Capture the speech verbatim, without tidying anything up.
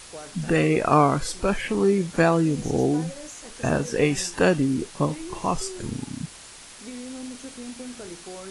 They are especially valuable as a study of costume.